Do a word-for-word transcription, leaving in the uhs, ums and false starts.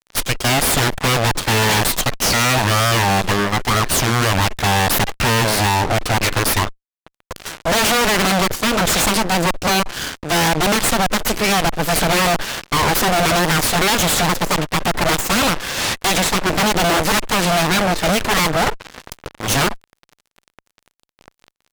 Este caso puede que la estructura de una operación a factors otra cosa. Bonjour et grande fois, donc il s'agit d'un développement d'un domaine particulier de professionnel au sein de la ligne nationale. Je suis responsable du plateau commercial et je suis accompagné de mon directeur général, M. Nicolas Go. Bonjour.